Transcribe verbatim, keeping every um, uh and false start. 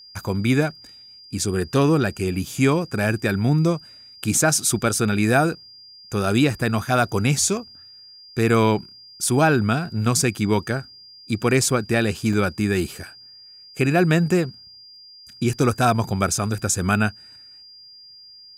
con vida y sobre todo la que eligió traerte al mundo. Quizás su personalidad todavía está enojada con eso, pero su alma no se equivoca y por eso te ha elegido a ti de hija. Generalmente, y esto lo estábamos conversando esta semana,